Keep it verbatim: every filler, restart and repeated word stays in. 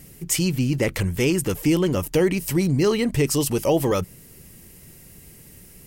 T V that conveys the feeling of thirty-three million pixels with over a